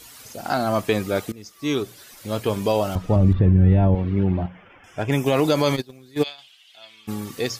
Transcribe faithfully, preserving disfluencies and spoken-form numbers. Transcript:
sana mapenzi, lakini still ni watu ambao wanakuwa wanarudisha mioyo yao nyuma. Lakini kuna lugha ambayo imezungumziwa um, S